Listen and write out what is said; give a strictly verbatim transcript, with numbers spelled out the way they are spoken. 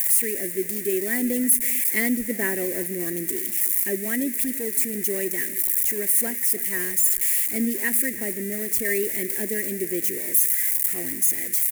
history of the D-Day landings and the Battle of Normandy. I wanted people to enjoy them, to reflect the past, and the effort by the military and other individuals, Collins said.